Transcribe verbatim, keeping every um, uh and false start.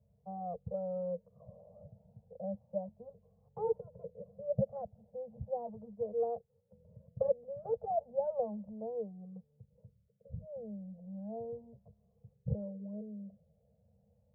uh, for a second. As you can see at the top of the screen, you see how it's getting locked. But look at Yellow's name. Hmm, right? The one